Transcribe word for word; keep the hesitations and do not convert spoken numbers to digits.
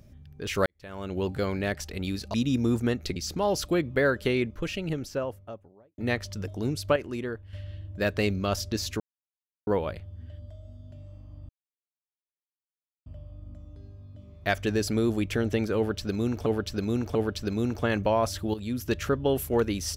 The Shrike Talon will go next and use speedy movement to a small squig barricade, pushing himself up right next to the Gloomspite leader that they must destroy. After this move, we turn things over to the Moon over to the Moon over to the Moon Clan boss, who will use the triple for the